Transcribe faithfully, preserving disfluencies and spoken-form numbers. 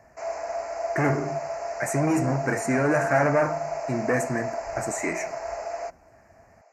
Club. Asimismo, presidió la Harvard Investment Association.